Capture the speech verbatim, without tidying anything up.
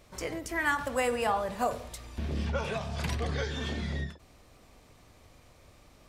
Didn't turn out the way we all had hoped. Okay.